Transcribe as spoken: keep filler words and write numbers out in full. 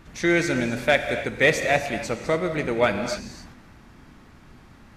truism in the fact that the best athletes are probably the ones